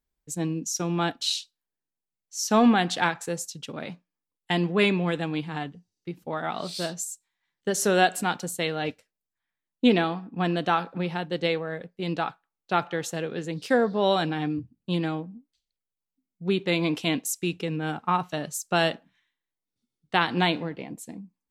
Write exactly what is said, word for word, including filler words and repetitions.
and so much, so much access to joy, and way more than we had before all of this. So that's not to say, like, you know, when the doc, we had the day where the doc, doctor said it was incurable, and I'm, you know, weeping and can't speak in the office, but that night we're dancing.